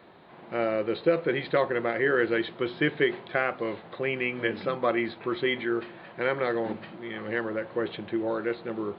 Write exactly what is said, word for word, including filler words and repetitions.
Uh, the stuff that he's talking about here is a specific type of cleaning that somebody's procedure, and I'm not going to you know, hammer that question too hard. That's number